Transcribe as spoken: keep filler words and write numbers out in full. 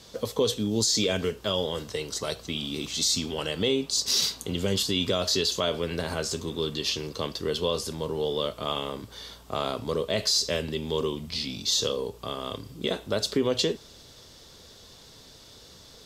Of course, we will see Android L on things like the H T C One M eight, and eventually Galaxy S five when that has the Google Edition come through, as well as the Motorola um, uh, Moto X and the Moto G. So um, yeah, that's pretty much it.